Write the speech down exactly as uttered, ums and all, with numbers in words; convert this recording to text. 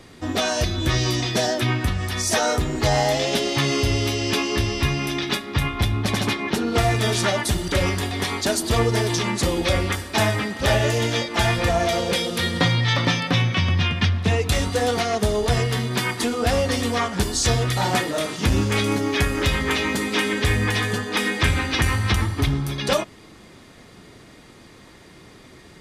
Just throw their dreams away and play and love. They give their love away to anyone who say I love you.